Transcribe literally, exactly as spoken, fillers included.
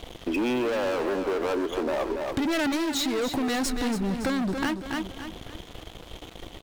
Dia internacional. Primeiramente, eu começo perguntando...